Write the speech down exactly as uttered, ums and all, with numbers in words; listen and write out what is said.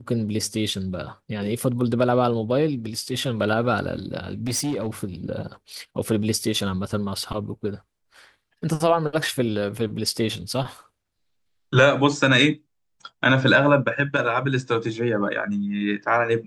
ممكن بلاي ستيشن بقى، يعني ايه فوتبول دي بلعبها على الموبايل، بلاي ستيشن بلعبها على ال- على البي سي او في ال او في البلاي ستيشن عامة مع اصحابي وكده. انت طبعا مالكش في ال في البلاي ستيشن صح؟ لا بص انا ايه، انا في الاغلب بحب العاب الاستراتيجيه بقى يعني. تعالى